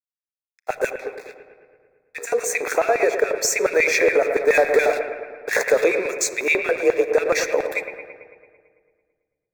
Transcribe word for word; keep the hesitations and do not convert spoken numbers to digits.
אדם. בצד השמחה יש גם סימני שאלה ודאגה. מחקרים מצביעים על ירידה משמעותית